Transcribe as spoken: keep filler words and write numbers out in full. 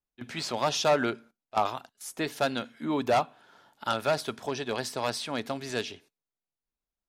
Depuis son rachat le par Stéphane Uhoda, un vaste projet de restauration est envisagé.